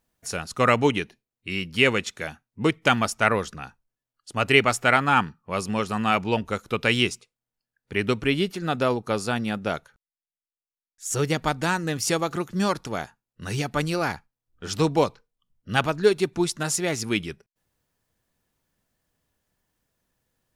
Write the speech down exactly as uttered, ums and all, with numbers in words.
Скоро будет. И, девочка, будь там осторожна. Смотри по сторонам, возможно, на обломках кто-то есть. Предупредительно дал указание Даг. Судя по данным, все вокруг мертво. Но я поняла. Жду бот. На подлете пусть на связь выйдет.